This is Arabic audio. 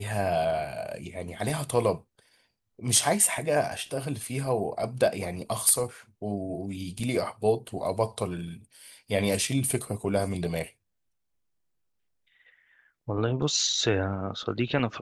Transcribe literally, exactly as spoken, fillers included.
فيها يعني عليها طلب. مش عايز حاجة أشتغل فيها وأبدأ يعني أخسر ويجي لي إحباط وأبطل، يعني أشيل الفكرة كلها من دماغي. والله بص يا صديقي، انا